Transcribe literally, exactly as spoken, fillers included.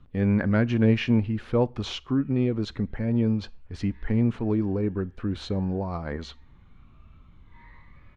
In imagination he felt the scrutiny of his companions as he painfully labored through some lies.